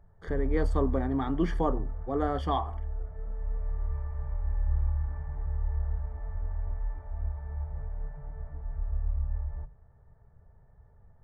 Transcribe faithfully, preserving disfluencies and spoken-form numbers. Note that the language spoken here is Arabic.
خارجية صلبة، يعني ما عندوش فرو ولا شعر.